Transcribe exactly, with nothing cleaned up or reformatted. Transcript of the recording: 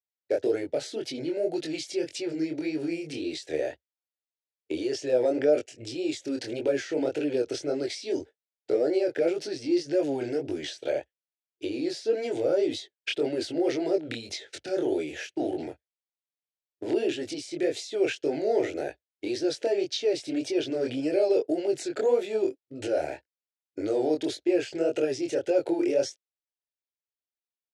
которые, по сути, не могут вести активные боевые действия. Если авангард действует в небольшом отрыве от основных сил, то они окажутся здесь довольно быстро. И сомневаюсь, что мы сможем отбить второй штурм. Выжать из себя все, что можно, и заставить части мятежного генерала умыться кровью — да. Но вот успешно отразить атаку и остановить